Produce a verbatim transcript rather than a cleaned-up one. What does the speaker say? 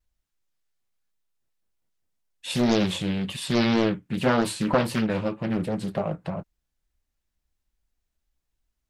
是是，就是比较习惯性的和朋友这样子打打